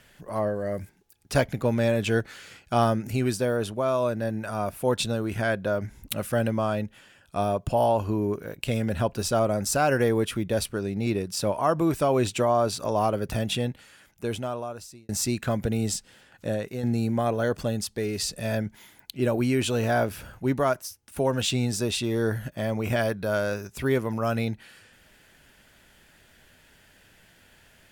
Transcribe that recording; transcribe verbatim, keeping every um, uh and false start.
our uh, technical manager. Um, he was there as well. And then uh, fortunately, we had uh, a friend of mine, uh, Paul, who came and helped us out on Saturday, which we desperately needed. So our booth always draws a lot of attention. There's not a lot of C N C companies uh, in the model airplane space. And, you know, we usually have, we brought four machines this year, and we had uh, three of them running.